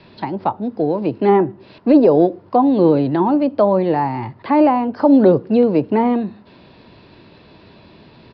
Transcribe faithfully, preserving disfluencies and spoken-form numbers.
sản phẩm của Việt Nam. Ví dụ có người nói với tôi là Thái Lan không được như Việt Nam.